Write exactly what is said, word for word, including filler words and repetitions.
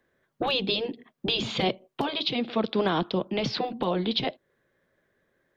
Weedin disse: "Pollice infortunato, nessun pollice.